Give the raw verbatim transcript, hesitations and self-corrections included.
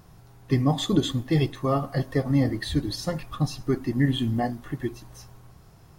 Des morceaux de son territoire alternaient avec ceux de cinq principautés musulmanes plus petites.